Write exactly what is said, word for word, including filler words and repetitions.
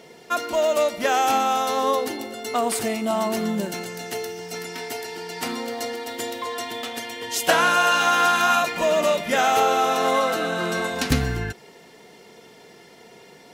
Appel op jou als geen ander. Stapel op jou.